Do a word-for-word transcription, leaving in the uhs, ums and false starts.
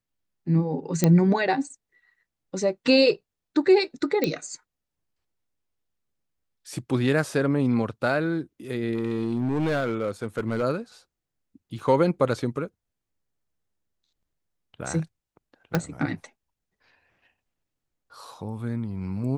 no, o sea, no mueras. O sea, ¿qué, tú qué, tú qué harías? Si pudiera hacerme inmortal, eh, inmune a las enfermedades y joven para siempre. La, Sí, la madre. básicamente. Joven, inmune.